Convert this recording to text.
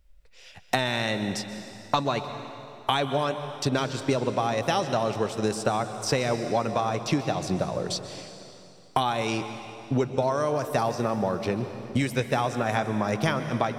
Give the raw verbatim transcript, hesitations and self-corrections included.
And I'm like, I want to not just be able to buy one thousand dollars worth of this stock. Say I want to buy two thousand dollars. I would borrow one thousand dollars on margin, use the one thousand dollars I have in my account, and buy